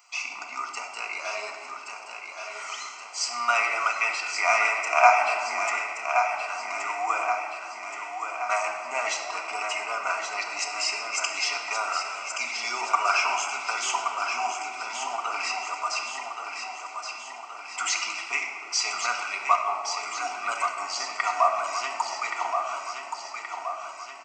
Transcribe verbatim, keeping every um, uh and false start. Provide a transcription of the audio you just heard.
مديور تحت رعاية مديور تحت رعاية سما إلا ما كانش رعاية تاعنا رعاية رواح ما عندناش دكاترة ما عندناش دي سبيسياليست اللي شكانا اليوم لا شونس دو بيرسون لا شونس دو بيرسون dans les informations tout ce qu'il fait c'est mettre les bâtons dans les roues mettre des incapables des incompétents